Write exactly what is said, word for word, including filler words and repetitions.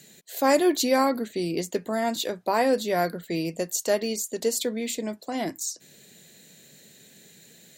Phytogeography is the branch of biogeography that studies the distribution of plants.